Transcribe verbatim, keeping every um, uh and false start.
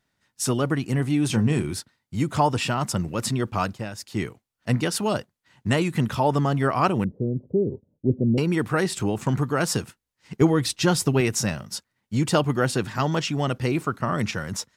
Celebrity interviews or news, you call the shots on what's in your podcast queue. And guess what? Now you can call them on your auto insurance too with the Name Your Price tool from Progressive. It works just the way it sounds. You tell Progressive how much you want to pay for car insurance,